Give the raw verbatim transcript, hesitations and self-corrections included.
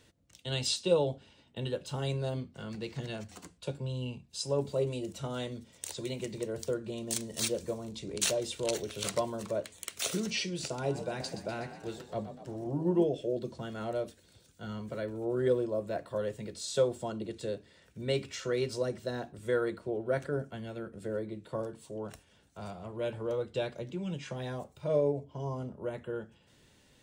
And I still ended up tying them. Um, they kind of took me, slow played me to time, so we didn't get to get our third game and ended up going to a dice roll, which was a bummer. But two choose sides backs to back was a brutal hole to climb out of. Um, but I really love that card. I think it's so fun to get to make trades like that. Very cool. Wrecker, another very good card for uh, a red heroic deck. I do want to try out Poe, Han, Wrecker.